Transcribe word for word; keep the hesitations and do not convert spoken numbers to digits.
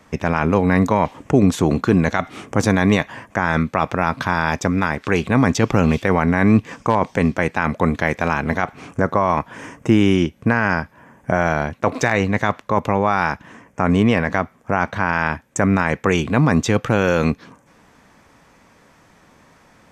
ในตลาดโลกนั้นก็พุ่งสูงขึ้นนะครับเพราะฉะนั้นเนี่ยการปรับราคาจำหน่ายปลีกน้ำมันเชื้อเพลิงในไต้หวันนั้นก็เป็นไปตามกลไกตลาดนะครับแล้วก็ที่น่าตกใจนะครับก็เพราะว่าตอนนี้เนี่ยนะครับราคาจำหน่ายปลีกน้ำมันเชื้อเพลิง